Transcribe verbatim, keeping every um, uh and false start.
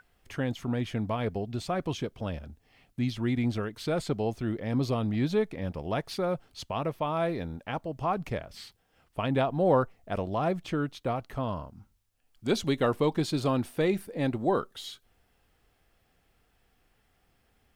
Transformation Bible Discipleship Plan. These readings are accessible through Amazon Music and Alexa, Spotify, and Apple Podcasts. Find out more at alive church dot com. This week our focus is on faith and works.